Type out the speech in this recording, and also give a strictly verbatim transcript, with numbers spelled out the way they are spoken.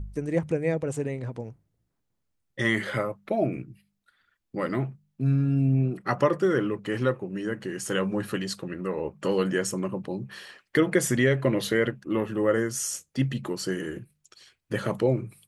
tendrías planeado para hacer en Japón? En Japón. Bueno, mm, aparte de lo que es la comida, que estaría muy feliz comiendo todo el día estando en Japón, creo que sería conocer los lugares típicos eh, de Japón.